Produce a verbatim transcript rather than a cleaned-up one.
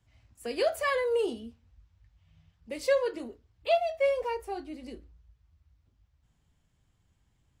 So you telling me that you would do anything I told you to do?